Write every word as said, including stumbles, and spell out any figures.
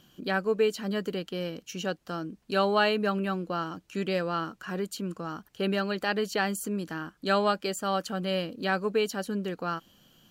야곱의 자녀들에게 주셨던 여호와의 명령과 규례와 가르침과 계명을 따르지 않습니다. 여호와께서 전에 야곱의 자손들과